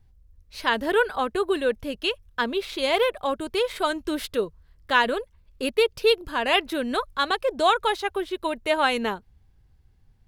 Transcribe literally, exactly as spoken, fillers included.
সাধারণ অটোগুলোর থেকে আমি শেয়ারের অটোতেই সন্তুষ্ট কারণ এতে ঠিক ভাড়ার জন্য আমাকে দর কষাকষি করতে হয় না।